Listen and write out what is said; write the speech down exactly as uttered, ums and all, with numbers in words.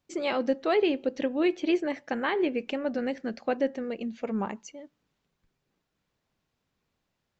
Різні аудиторії потребують різних каналів, якими до них надходитиме інформація.